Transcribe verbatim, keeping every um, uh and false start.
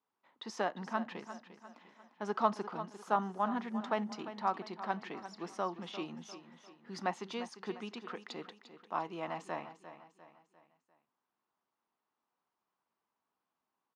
to certain countries. As a consequence, some one hundred twenty targeted countries were sold machines whose messages could be decrypted by the N S A.